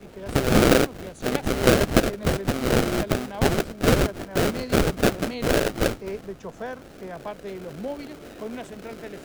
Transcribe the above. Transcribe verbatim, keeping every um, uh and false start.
que hace gasto en el Navarro, es un lugar tener medio, medio eh, de chofer, eh, aparte de los móviles, con una central telefónica.